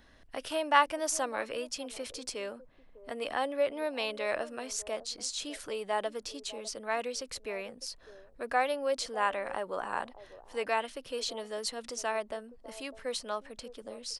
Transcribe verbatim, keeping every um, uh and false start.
I came back in the summer of eighteen fifty-two, and the unwritten remainder of my sketch is chiefly that of a teacher's and writer's experience, regarding which latter I will add, for the gratification of those who have desired them, a few personal particulars.